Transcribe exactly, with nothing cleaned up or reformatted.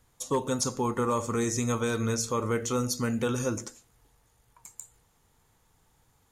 Outspoken supporter of raising awareness for veterans' mental health.